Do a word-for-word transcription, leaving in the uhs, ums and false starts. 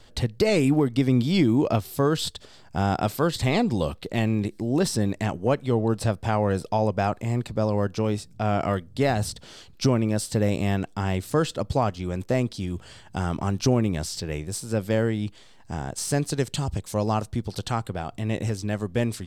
Today, we're giving you a first uh, a first-hand look and listen at what Your Words Have Power is all about. Ann Cabello, our, Joyce, uh, our guest, joining us today. And I first applaud you and thank you um, on joining us today. This is a very uh, sensitive topic for a lot of people to talk about, and it has never been for